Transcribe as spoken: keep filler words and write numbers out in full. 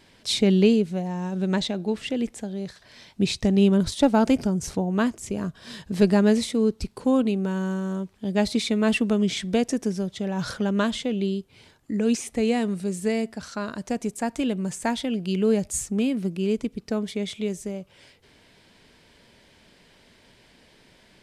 שלי וה, ומה שהגוף שלי צריך משתנים. אני חושבת שעברתי טרנספורמציה, וגם איזשהו תיקון עם ה... הרגשתי שמשהו במשבצת הזאת של ההחלמה שלי לא הסתיים, וזה ככה, את יודעת, יצאתי למסע של גילוי עצמי, וגיליתי פתאום שיש לי איזה